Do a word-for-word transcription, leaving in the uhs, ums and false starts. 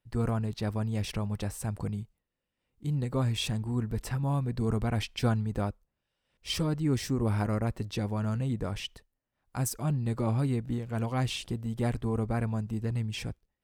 دوران جوانیش را مجسم کنی. این نگاه شنگول به تمام دور و برش جان میداد. شادی و شور و حرارت جوانانه‌ای داشت. از آن نگاه‌های بی‌غل و غش که دیگر دور و برمان دیده نمی‌شد.